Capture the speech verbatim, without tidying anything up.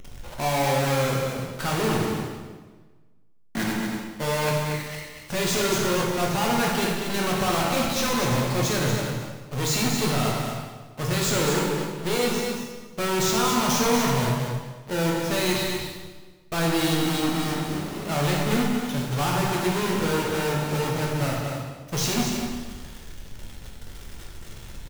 á Kalú. Og þeir sögðu sko, það þarf ekki nema bara eitt sjónarhorn á sérhæstum. Og þeir sýndu það og þeir sögðu, við höfum sama sjónarhorn og þeir bæði á leiknum, sem var ekkert í mjög og hérna, og sínt.